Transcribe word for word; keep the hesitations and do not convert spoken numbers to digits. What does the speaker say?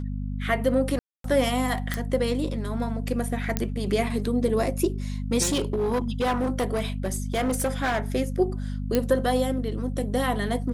حد ممكن اصلا، يعني أنا خدت بالي ان هما ممكن مثلا حد بيبيع هدوم دلوقتي ماشي، مم. وهو بيبيع منتج واحد بس، يعمل صفحة على الفيسبوك ويفضل بقى يعمل المنتج ده اعلانات